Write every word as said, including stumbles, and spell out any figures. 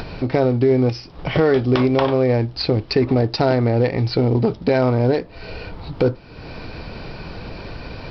I'm kind of doing this hurriedly. Normally I'd sort of take my time at it and sort of look down at it, but